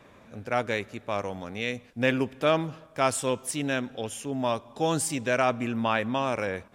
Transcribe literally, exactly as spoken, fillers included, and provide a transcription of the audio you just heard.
întreaga echipă a României. Ne luptăm ca să obținem o sumă considerabil mai mare